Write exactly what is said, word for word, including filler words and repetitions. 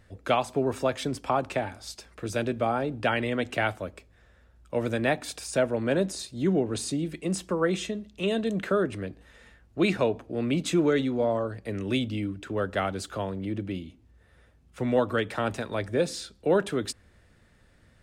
Gospel Reflections podcast, presented by Dynamic Catholic. Over the next several minutes, you will receive inspiration and encouragement we hope will meet you where you are and lead you to where God is calling you to be. For more great content like this, or to ex-